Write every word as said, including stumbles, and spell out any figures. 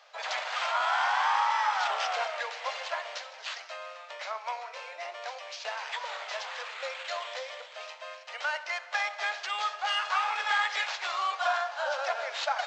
So strap your boots right to the seat. Come on in and don't be shy. Just to make your day complete. You might get baked into a pie on the magic school bus. Step inside.